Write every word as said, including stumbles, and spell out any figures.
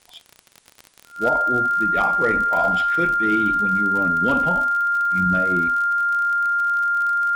What will be the operating problems could be when you run one pump. You may